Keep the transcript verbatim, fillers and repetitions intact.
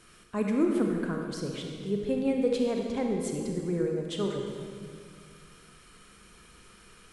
I drew from her conversation the opinion that she had a tendency to the rearing of children.